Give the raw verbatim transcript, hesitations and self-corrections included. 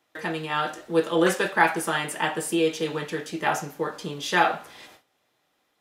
coming out with Elizabeth Craft Designs at the C H A Winter two thousand fourteen show.